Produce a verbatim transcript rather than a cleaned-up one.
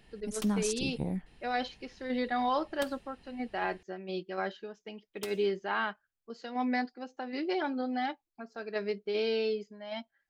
de It's você nasty ir, here. eu acho que surgirão outras oportunidades, amiga. Eu acho que você tem que priorizar o seu momento que você está vivendo, né? A sua gravidez, né?